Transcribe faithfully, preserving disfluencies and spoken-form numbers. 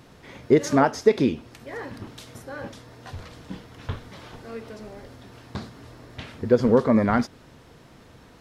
It's no. not sticky. Yeah, it's not. Oh, it doesn't work. It doesn't work on the non